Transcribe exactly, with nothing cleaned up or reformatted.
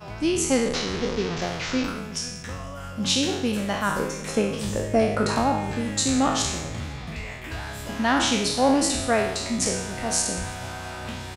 These hitherto had been very frequent, and she had been in the habit of thinking that they could hardly be too much for her. But now she was almost afraid to consider the custom.